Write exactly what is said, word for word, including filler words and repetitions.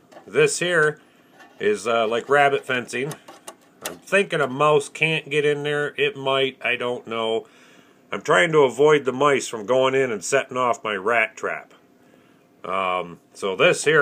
This here is uh, like rabbit fencing. I'm thinking a mouse can't get in there. It might, I don't know. I'm trying to avoid the mice from going in and setting off my rat trap. Um, so this here